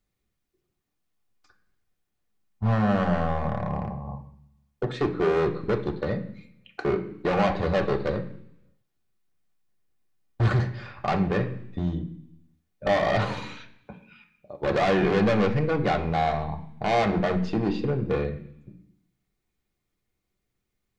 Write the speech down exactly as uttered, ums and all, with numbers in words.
아, 혹시 그, 그것도 돼? 그, 영화 대사도 돼? 안 돼? D. 아, 맞아. 아니, 왜냐면 생각이 안 나. 아, 근데 난 D도 싫은데.